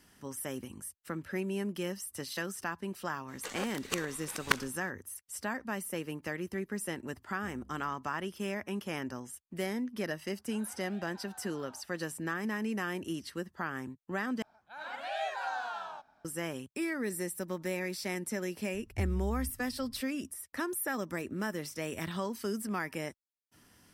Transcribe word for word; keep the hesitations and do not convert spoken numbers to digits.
savings. From premium gifts to show-stopping flowers and irresistible desserts, start by saving thirty-three percent with Prime on all body care and candles. Then get a fifteen-stem bunch of tulips for just nine ninety-nine each with Prime. Round out Jose, irresistible berry chantilly cake, and more special treats. Come celebrate Mother's Day at Whole Foods Market.